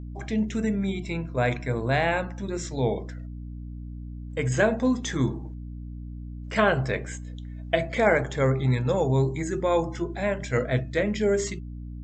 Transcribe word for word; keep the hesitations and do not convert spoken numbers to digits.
walked into the meeting like a lamb to the slaughter. Example two. Context. A character in a novel is about to enter a dangerous situation